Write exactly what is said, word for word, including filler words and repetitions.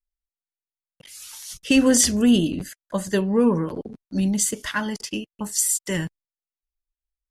He was reeve of the rural municipality of Ster.